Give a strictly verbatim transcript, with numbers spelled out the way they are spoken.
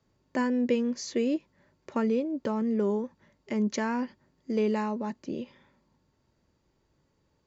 Tan Beng Swee Pauline Dawn Loh and Jah Lelawati